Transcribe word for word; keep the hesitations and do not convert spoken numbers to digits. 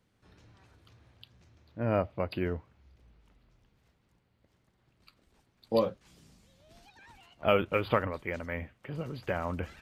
Ah, fuck you. What? I was, I was talking about the enemy, because I was downed.